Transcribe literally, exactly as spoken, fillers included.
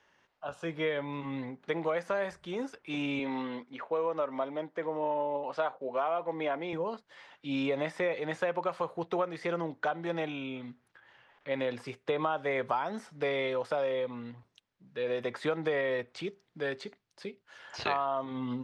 Así que mmm, tengo esas skins y, mm, y juego normalmente como, o sea, jugaba con mis amigos y en ese, en esa época fue justo cuando hicieron un cambio en el, en el sistema de bans, de, o sea, de, mm, de detección de cheat, de cheat, ¿sí? Sí. Am,